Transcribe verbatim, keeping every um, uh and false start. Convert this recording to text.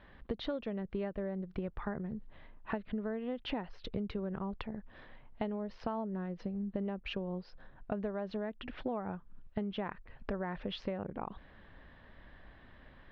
The children at the other end of the apartment had converted a chest into an altar, and were solemnizing the nuptials of the resurrected Flora and Jack, the raffish sailor doll.